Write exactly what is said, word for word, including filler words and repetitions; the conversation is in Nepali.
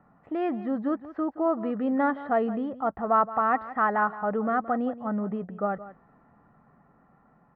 यसले जुजुत्सुको विभिन्न शैली अथवा पाठशालाहरूमा पनि अनुदित गर्छ।